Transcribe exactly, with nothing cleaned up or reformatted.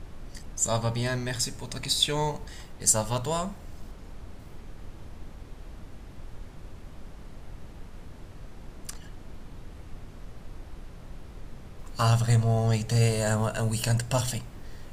Ça va bien, merci pour ta question. Et ça va toi? A vraiment été un, un week-end parfait.